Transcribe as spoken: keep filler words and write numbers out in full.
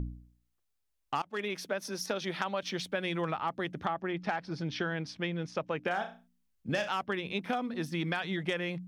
Operating expenses tells you how much you're spending in order to operate the property, taxes, insurance, maintenance, stuff like that. Net operating income is the amount you're getting